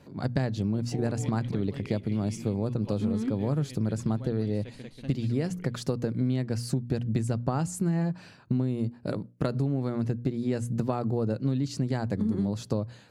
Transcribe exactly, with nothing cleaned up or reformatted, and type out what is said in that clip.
Опять же, мы всегда рассматривали, как я понимаю, из твоего там тоже mm-hmm. разговора, что мы рассматривали переезд как что-то мега-супер безопасное. Мы продумываем этот переезд два года. Ну, лично я так mm-hmm. думал, что